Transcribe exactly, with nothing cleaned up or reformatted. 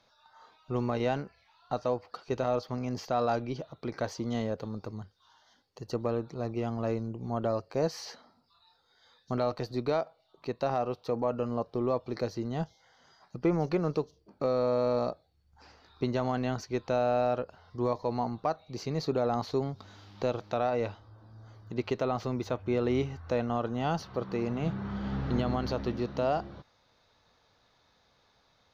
lumayan, atau kita harus menginstal lagi aplikasinya ya teman-teman. Kita coba lagi yang lain, modal cash. Modal cash juga kita harus coba download dulu aplikasinya. Tapi mungkin untuk eh, pinjaman yang sekitar dua koma empat di sini sudah langsung tertera ya. Jadi kita langsung bisa pilih tenornya seperti ini. Pinjaman satu juta.